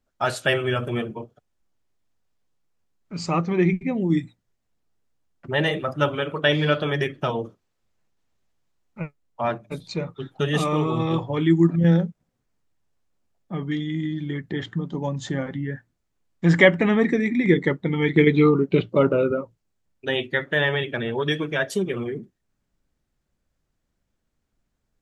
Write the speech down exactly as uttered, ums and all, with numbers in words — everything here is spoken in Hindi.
आज टाइम मिला तो मेरे को। साथ में देखी क्या मूवी? मैंने मतलब मेरे को टाइम मिला तो मैं देखता हूँ। आज अच्छा। कुछ सजेस्ट करो तुमको। हॉलीवुड में अभी लेटेस्ट में तो कौन सी आ रही है? जैसे कैप्टन अमेरिका देख ली क्या? कैप्टन अमेरिका का जो लेटेस्ट पार्ट आया था। नहीं, कैप्टन अमेरिका नहीं, वो देखो क्या अच्छी है क्या मूवी?